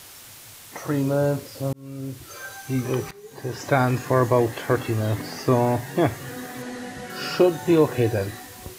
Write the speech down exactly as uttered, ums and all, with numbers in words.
three minutes and leave it to stand for about thirty minutes, so yeah, should be okay then.